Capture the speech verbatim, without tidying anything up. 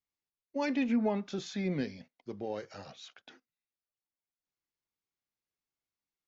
"Why did you want to see me?" the boy asked.